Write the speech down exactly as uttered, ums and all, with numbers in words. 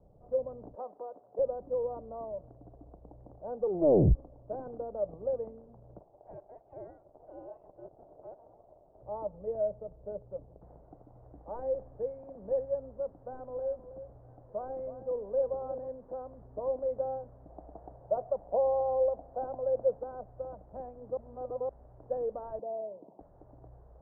human comfort hitherto unknown, and the low standard of living of mere subsistence. I see millions of families trying to live on income so meager that the pall of family disaster hangs over them day by day.